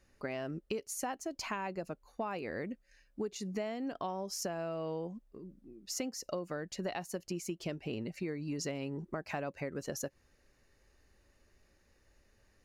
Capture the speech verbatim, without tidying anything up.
it sets a tag of acquired, which then also syncs over to the S F D C campaign if you're using Marketo paired with S F D C.